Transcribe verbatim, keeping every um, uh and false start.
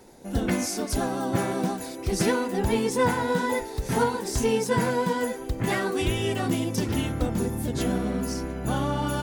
The mistletoe, 'cause you're the reason for the season. Now we don't need to keep up with the Joes. Oh.